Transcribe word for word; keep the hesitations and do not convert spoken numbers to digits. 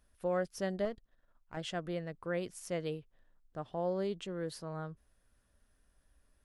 Fourth ended, I shall be in the great city, the holy Jerusalem.